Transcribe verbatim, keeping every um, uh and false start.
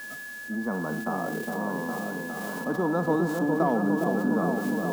影响蛮大的，蛮大的。而且我们那时候是输到我们董事长。